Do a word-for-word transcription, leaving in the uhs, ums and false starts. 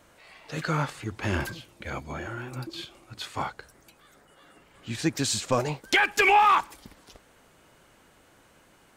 Take off your pants, cowboy, all right? Let's, let's fuck. You think this is funny? Get them off!